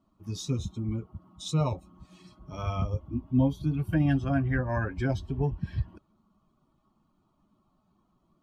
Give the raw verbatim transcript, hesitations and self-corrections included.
the system itself. Uh, most of the fans on here are adjustable.